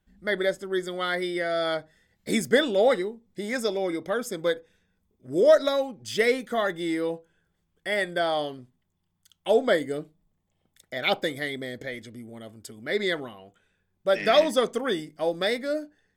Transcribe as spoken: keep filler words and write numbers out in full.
Maybe that's the reason why he uh, he's been loyal. He is a loyal person, but Wardlow, Jade Cargill, and um, Omega, and I think Hangman Page will be one of them too. Maybe I'm wrong. But those are three, Omega,